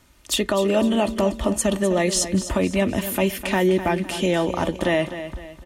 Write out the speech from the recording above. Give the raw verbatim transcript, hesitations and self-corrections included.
Trigolion yn ardal Pontarddulais yn poeni am effaith cau eu banc lleol ar y dre.